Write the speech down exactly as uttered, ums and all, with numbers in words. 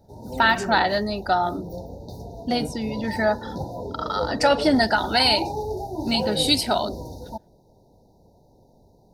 发出来的那个类似于就是呃招聘的岗位那个需求。